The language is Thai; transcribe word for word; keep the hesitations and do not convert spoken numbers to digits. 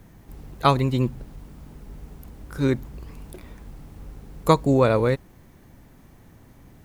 เอาจริงๆคือก็กลัวแหละเว้ย